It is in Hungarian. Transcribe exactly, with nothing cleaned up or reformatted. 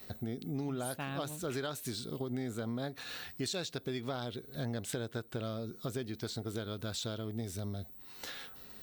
nullák, azt, azért azt is hogy nézem meg, és este pedig vár engem szeretettel az együttesnek az előadására, hogy nézzem meg.